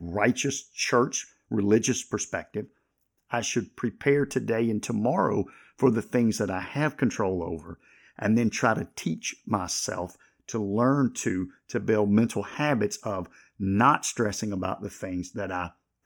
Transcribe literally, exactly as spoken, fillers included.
righteous church, religious perspective. I should prepare today and tomorrow for the things that I have control over, and then try to teach myself to learn to, to build mental habits of not stressing about the things that I